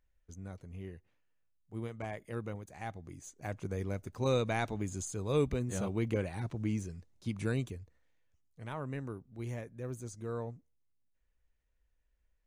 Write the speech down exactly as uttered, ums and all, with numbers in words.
There's nothing here. We went back. Everybody went to Applebee's after they left the club. Applebee's is still open, yep. so we go to Applebee's and keep drinking. And I remember we had there was this girl.